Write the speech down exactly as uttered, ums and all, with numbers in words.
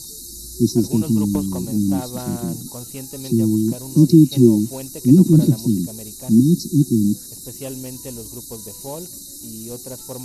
Algunos grupos comenzaban conscientemente a buscar un origen o fuente que no fuera la música americana, especialmente los grupos de folk y otras formas